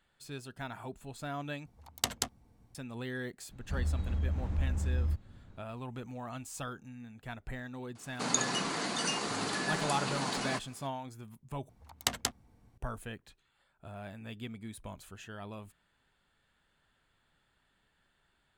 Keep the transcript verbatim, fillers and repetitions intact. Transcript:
are kind of hopeful sounding, and the lyrics portray something a bit more pensive, uh, a little bit more uncertain and kind of paranoid sounding. Like a lot of Belle and Sebastian songs, the vocal perfect, uh, and they give me goosebumps for sure. I love